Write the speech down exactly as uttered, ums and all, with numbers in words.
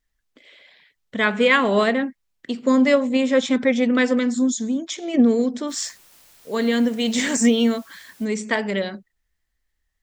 para ver a hora. E quando eu vi, já tinha perdido mais ou menos uns vinte minutos olhando videozinho no Instagram.